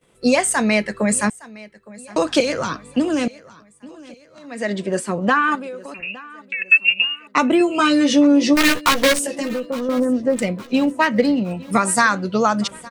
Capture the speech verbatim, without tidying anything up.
E essa meta começar, essa meta começar. Coloquei lá, não lembro, não lembro, mas era de vida saudável. Abril, maio, junho, julho, agosto, setembro, outubro, novembro, dezembro. E um quadrinho vazado do lado de